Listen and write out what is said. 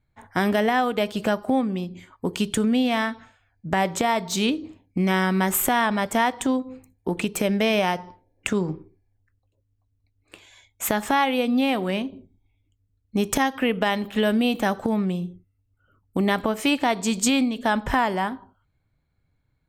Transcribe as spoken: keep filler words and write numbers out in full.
angalau dakika kumi ukitumia bajaji na masaa matatu ukitembea tu. Safari yenyewe ni takriban kilomita kumi. Unapofika jijini Kampala,